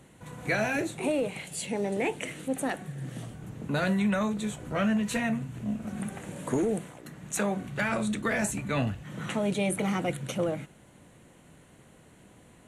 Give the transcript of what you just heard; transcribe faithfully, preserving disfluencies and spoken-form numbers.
Guys? Hey, Chairman Nick. What's up? None, you know, just running the channel. Cool. So, how's Degrassi going? Holly J's gonna have a killer.